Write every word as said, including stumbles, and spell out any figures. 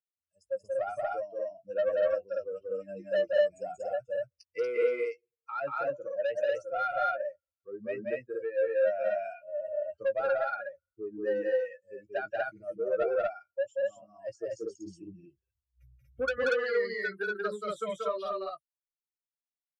è stato fatto nella vera volta con la colonialità italianizzata e altro resta restare probabilmente per eh, trovare quelle verità fino ad ora possono essere sfuggite. Pure per la situazione